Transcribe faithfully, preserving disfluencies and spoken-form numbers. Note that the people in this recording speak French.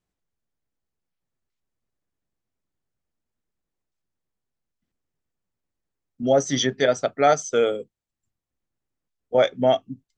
Moi, si j'étais à sa place, euh, ouais, moi,